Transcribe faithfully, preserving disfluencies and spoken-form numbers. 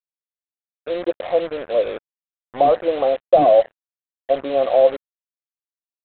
independently, marketing myself, and being on all the